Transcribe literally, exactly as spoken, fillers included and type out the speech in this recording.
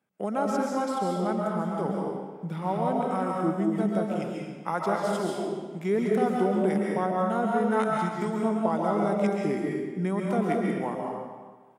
ᱚᱱᱟ ᱥᱮᱨᱢᱟ ᱥᱚᱞᱢᱟᱱ ᱠᱷᱟᱱ ᱫᱚ ᱫᱷᱟᱣᱟᱱ ᱟᱨ ᱜᱳᱵᱤᱱᱫᱟ ᱛᱟᱹᱠᱤᱱ ᱟᱡᱟᱜ ᱥᱳ ᱜᱮᱞ ᱠᱟ ᱫᱚᱢ ᱨᱮ ᱯᱟᱴᱱᱟᱨ ᱨᱮᱱᱟᱜ ᱡᱤᱛᱟᱹᱣᱱᱟ ᱯᱟᱞᱟᱣ ᱞᱟᱹᱜᱤᱫ ᱛᱮ ᱱᱮᱣᱛᱟ ᱞᱮᱫ ᱠᱚᱣᱟ ᱾